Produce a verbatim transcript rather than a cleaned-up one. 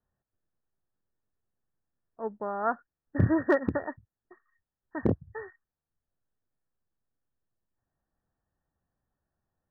اوبا.